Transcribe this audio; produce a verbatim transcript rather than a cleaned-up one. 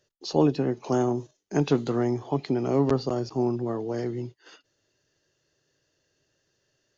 Solitary Clown entered the ring honking an oversized horn while waving.